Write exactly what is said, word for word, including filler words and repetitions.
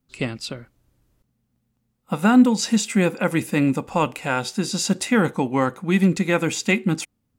Cancer. A Vandal's History of Everything, the podcast, is a satirical work weaving together statements